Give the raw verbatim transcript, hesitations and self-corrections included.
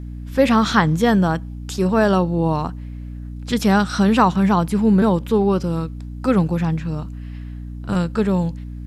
非常罕见的体会了我之前很少很少几乎没有坐过的各种过山车，呃，各种